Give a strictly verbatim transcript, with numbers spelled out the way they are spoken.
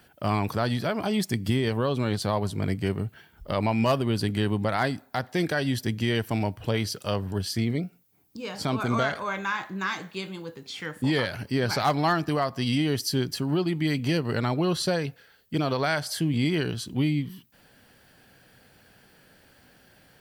Um, cause I used, I, I used to give. Rosemary has always been a giver. Uh, my mother is a giver, but I, I think I used to give from a place of receiving. Yeah, something or, or, back, or not not giving with a cheerful. Yeah, heart. yeah. Right. So I've learned throughout the years to to really be a giver, and I will say, you know, the last two years we